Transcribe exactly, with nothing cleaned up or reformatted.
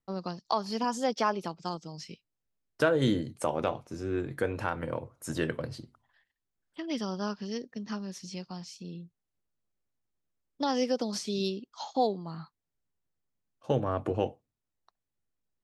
哦，没关系。哦，所以他是在家里找不到的东西，家里找得到，只是跟他没有直接的关系。家里找得到，可是跟他没有直接关系。那这个东西厚吗？厚吗？不厚，